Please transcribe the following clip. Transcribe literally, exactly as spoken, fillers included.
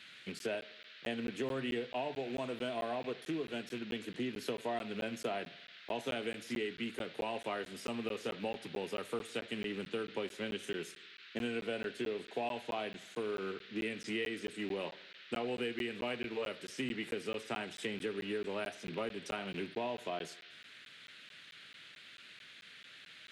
set. And the majority, all but one event, or all but two events that have been competed so far on the men's side also have N C A A B-cut qualifiers, and some of those have multiples. Our first, second, and even third place finishers in an event or two have qualified for the N C A As, if you will. Now, will they be invited? We'll have to see, because those times change every year, the last invited time and who qualifies.